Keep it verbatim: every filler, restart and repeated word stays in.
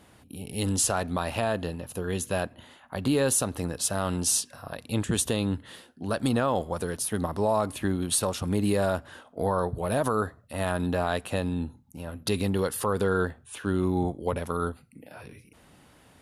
inside my head. And if there is that idea, something that sounds uh, interesting, let me know, whether it's through my blog, through social media, or whatever, and uh, I can, you know, dig into it further through whatever uh,